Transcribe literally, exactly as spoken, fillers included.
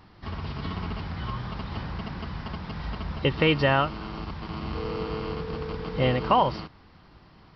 It fades out, and it calls.